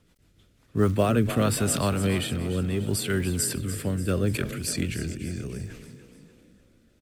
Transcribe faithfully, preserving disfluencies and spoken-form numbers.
Robotic process automation will enable surgeons to perform delicate procedures easily.